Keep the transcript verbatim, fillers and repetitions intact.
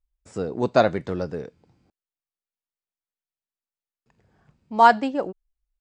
உத்தரவிட்டுள்ளது. மத்திய